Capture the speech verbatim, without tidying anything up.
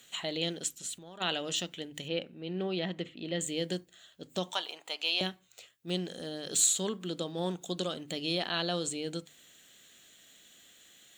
حاليا استثمار على وشك الانتهاء منه يهدف إلى زيادة الطاقة الإنتاجية من الصلب لضمان قدرة إنتاجية أعلى وزيادة